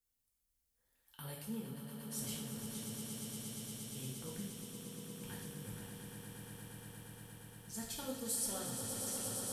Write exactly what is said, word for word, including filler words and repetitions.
Ale knihu sešel její pobyt platí dobré. Začalo to zcela zase.